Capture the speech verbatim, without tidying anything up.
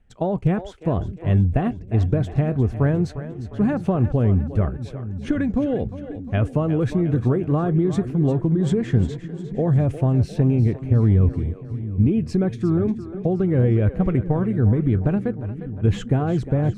It's all caps fun, and that is best had with friends. So have fun playing darts, shooting pool, have fun listening to great live music from local musicians, or have fun singing at karaoke. Need some extra room? Holding a, a company party or maybe a benefit? The Sky's Back